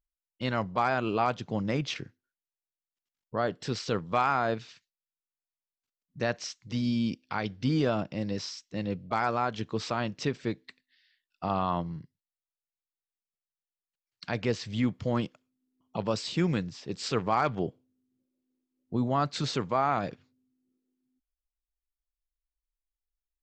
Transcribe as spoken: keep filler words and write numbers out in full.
in our biological nature, right? To survive, that's the idea in its in a biological scientific um I guess viewpoint of us humans. It's survival. We want to survive.